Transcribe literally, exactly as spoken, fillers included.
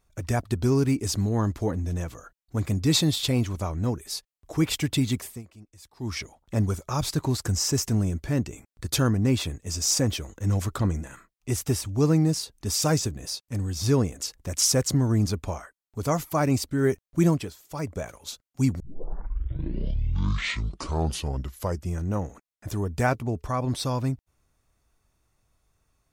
Adaptability is more important than ever. When conditions change without notice, quick strategic thinking is crucial. And with obstacles consistently impending, determination is essential in overcoming them. It's this willingness, decisiveness, and resilience that sets Marines apart. With our fighting spirit, we don't just fight battles. We Nation counts on to fight the unknown. And through adaptable problem solving,